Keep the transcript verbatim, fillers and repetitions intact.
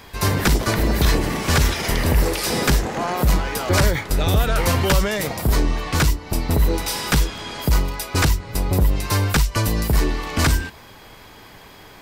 Da hora. Boa, boa, man.